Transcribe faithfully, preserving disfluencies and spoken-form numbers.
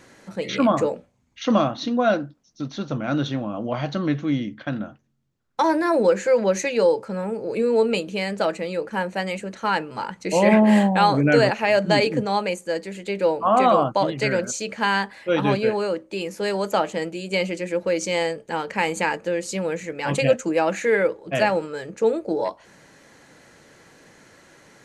很是吗？严重。是吗？新冠是是怎么样的新闻啊？我还真没注意看呢。哦，那我是我是有可能我，因为我每天早晨有看 Financial Time 嘛，就是，然哦，后对，原来如此。还有 The 嗯嗯。Economist 的就是这种这种啊，经报这种济学人。期刊，然后因为对对对。我有订，所以我早晨第一件事就是会先呃看一下就是新闻是什么样。这个 OK。主要是在哎。我们中国。